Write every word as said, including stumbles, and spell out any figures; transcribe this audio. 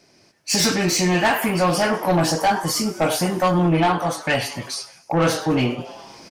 Se subvencionarà fins al zero coma setanta-cinc per cent del nominal dels préstecs corresponent.